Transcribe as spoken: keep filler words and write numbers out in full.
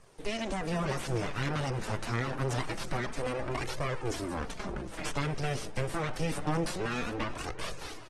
In der Interview lassen wir einmal im Quartal unsere Expertinnen und Experten zu Wort kommen. Verständlich, informativ und nah an der Praxis.